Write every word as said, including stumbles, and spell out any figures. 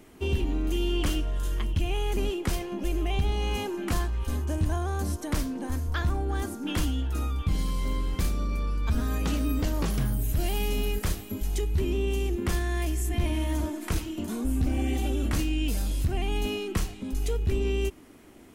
I can't even remember the last time that I was me. I am not afraid to be myself. I'll never be afraid to be